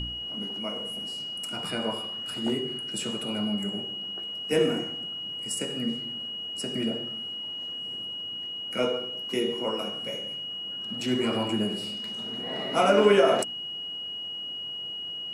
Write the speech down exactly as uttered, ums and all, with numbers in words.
Après avoir prié, je suis retourné à mon bureau. Et cette nuit, cette nuit-là, Dieu lui a rendu la vie. Alléluia!